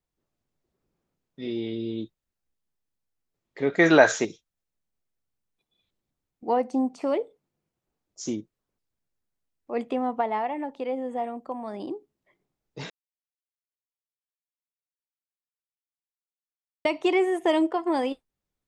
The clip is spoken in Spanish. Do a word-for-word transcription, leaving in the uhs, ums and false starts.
Y creo que es la C. Walking tool. Sí. Última palabra, ¿no quieres usar un comodín? ¿No quieres usar un comodín?